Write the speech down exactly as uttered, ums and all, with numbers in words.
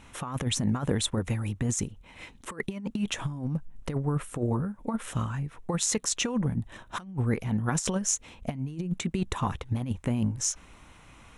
Fathers and mothers were very busy, for in each home there were four or five or six children, hungry and restless and needing to be taught many things.